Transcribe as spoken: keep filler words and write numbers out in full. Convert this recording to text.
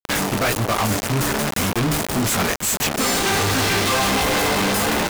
Die beiden Beamten blieben unverletzt.